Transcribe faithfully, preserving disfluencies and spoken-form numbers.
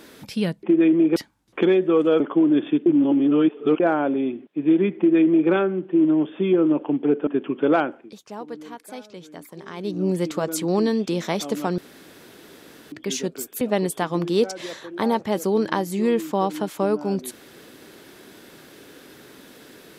I diritti dei migranti. Credo da alcune situazioni locali i diritti dei migranti non siano completamente tutelati. Ich glaube tatsächlich, dass in einigen Situationen die Rechte von geschützt sind, wenn es darum geht, einer Person Asyl vor Verfolgung zu